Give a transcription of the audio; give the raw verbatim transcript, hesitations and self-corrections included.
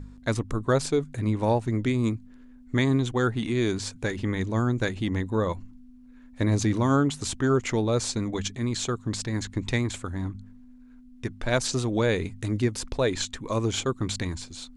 As a progressive and evolving being, man is where he is that he may learn, that he may grow. And as he learns the spiritual lesson which any circumstance contains for him, it passes away and gives place to other circumstances.